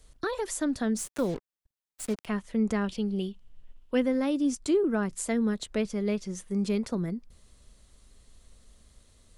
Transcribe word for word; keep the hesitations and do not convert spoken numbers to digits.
"I have sometimes thought," said Catherine doubtingly, "whether ladies do write so much better letters than gentlemen."